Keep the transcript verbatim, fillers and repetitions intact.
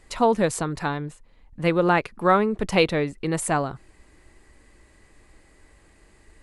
told her sometimes they were like growing potatoes in a cellar.